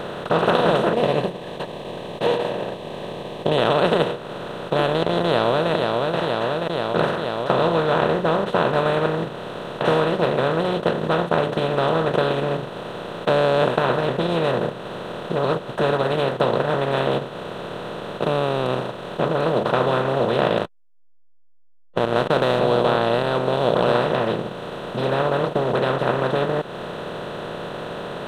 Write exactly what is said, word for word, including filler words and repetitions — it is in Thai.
เหนียวงานนี้เหนียวเลยเหนียวเลยเหนียวเลยเหนียวเลยเหนียวเขาก็วุ่นวายน้องสารทำไมมันตัวนี้ถึงมันไม่จัดบ้างไฟจริงน้องมันเป็นตัวลิงเออสารไฟพี่เนี่ยเดี๋ยวเกิดอุบัติเหตุตกทำยังไงอืมแล้วมันโมโหคาร์บอยโมโหใหญ่แต่นักแสดงโวยวายโมโหร้ายใหญ่ดีแล้วนั้นครูประจำชั้นมาช่วย